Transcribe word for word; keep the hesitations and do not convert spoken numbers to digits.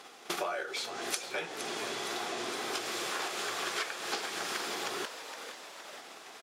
fire signs. Okay?